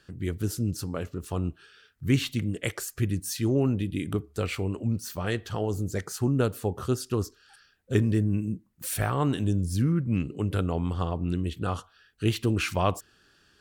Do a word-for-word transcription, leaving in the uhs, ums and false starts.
Wir wissen zum Beispiel von wichtigen Expeditionen, die die Ägypter schon um zweitausendsechshundert vor Christus in den Fern, in den Süden unternommen haben, nämlich nach Richtung Schwarz.